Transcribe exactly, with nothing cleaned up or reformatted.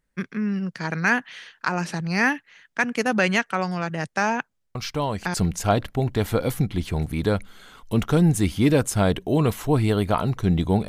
Mm-mm, karena alasannya kan kita banyak kalau ngolah data. Storch äh, zum Zeitpunkt der Veröffentlichung wieder und können sich jederzeit ohne vorherige Ankündigung